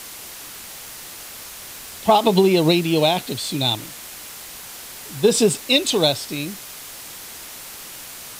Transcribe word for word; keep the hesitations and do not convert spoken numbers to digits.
Probably a radioactive tsunami. This is interesting